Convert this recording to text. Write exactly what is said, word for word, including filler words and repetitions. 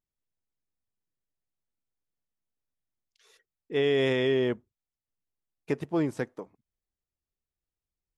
Eh, ¿Qué tipo de insecto?